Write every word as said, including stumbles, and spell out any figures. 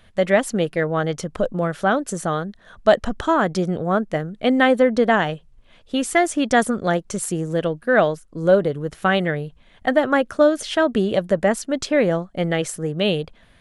The dressmaker wanted to put more flounces on, but Papa didn't want them, and neither did I. He says he doesn't like to see little girls loaded with finery, and that my clothes shall be of the best material and nicely made.